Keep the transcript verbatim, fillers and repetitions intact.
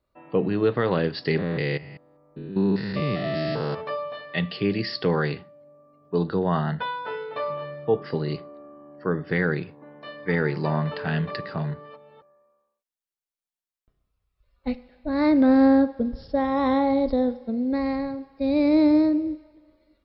But we live our lives day by day. And Katie's story will go on, hopefully, for a very, very long time to come. I climb up inside of the mountain,